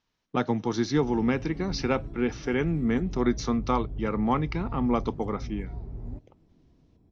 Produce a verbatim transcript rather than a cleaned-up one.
La composició volumètrica serà preferentment horitzontal i harmònica amb la topografia.